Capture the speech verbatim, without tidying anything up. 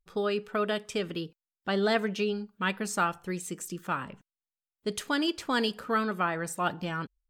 employee productivity by leveraging Microsoft three sixty-five. The twenty twenty coronavirus lockdown